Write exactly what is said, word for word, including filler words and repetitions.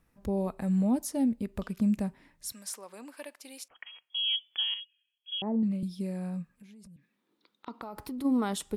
по эмоциям и по каким-то смысловым характеристикам реальной жизни. А как ты думаешь,